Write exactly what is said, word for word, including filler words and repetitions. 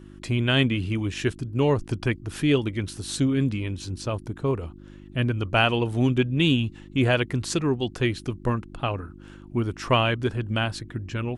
eighteen ninety, he was shifted north to take the field against the Sioux Indians in South Dakota, and in the Battle of Wounded Knee, he had a considerable taste of burnt powder with a tribe that had massacred General